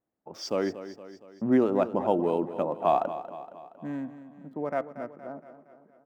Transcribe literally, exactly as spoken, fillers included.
So really, like, my whole world fell apart. Mm. And so what happened after that?